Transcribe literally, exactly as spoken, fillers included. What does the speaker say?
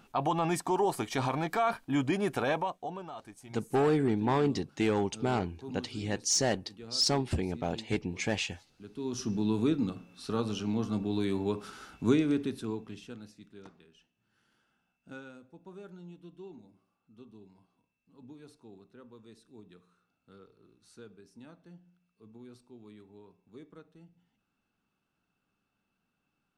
Або на низькорослих чагарниках людині треба оминати ці місця. The boy reminded the old man that he had said something about hidden treasure. Для того, щоб було видно, одразу ж можна було його виявити, цього кліща на світлій одежі. По поверненню додому, додому обов'язково треба весь одяг з себе зняти, обов'язково його випрати.